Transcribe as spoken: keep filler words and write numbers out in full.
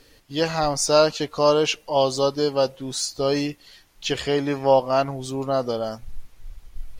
یه همسر که کارش آزاده و دوستایی که خیلی واقعا حضور ندارن